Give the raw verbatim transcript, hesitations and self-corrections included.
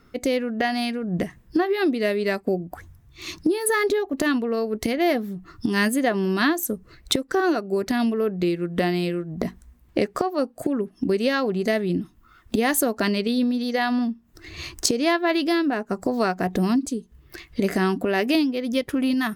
Terudda n'erudda nabyo mbirabirako ggwe. Nyinza nti okutambula obutereevu nga nzira mu maaso kyokka nga gw'otambula odda erudda n'erudda. Ekkovu ekkulu bwe lyawulira bino lyasooka ne liyimiriramu. Kye lyava ligamba akakovu akato nti leka nkulage engeri gye tulina